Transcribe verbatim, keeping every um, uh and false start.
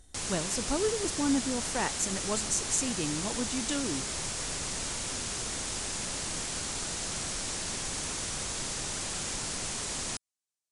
Well, suppose it was one of your frats and it wasn't succeeding, what would you do?